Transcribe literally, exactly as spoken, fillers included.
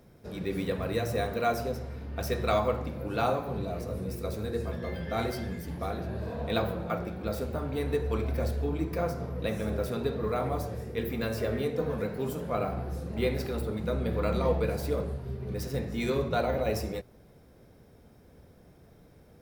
y de Villa María se dan gracias a ese trabajo articulado con las administraciones departamentales y municipales, en la articulación también de políticas públicas, la implementación de programas, el financiamiento con recursos para bienes que nos permitan mejorar la operación. En ese sentido, dar agradecimiento